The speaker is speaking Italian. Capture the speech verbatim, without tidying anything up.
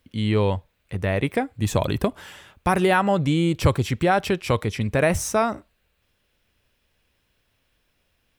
io ed Erika, di solito. Parliamo di ciò che ci piace, ciò che ci interessa.